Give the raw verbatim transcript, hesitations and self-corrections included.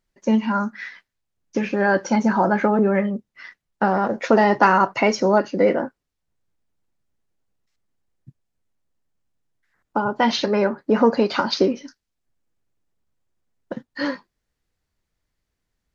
经常就是天气好的时候，有人呃出来打排球啊之类的。呃，暂时没有，以后可以尝试一下。